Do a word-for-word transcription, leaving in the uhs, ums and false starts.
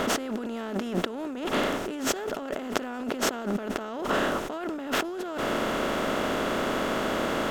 سے بنیادی دو میں عزت اور احترام کے ساتھ برتاؤ اور محفوظ اور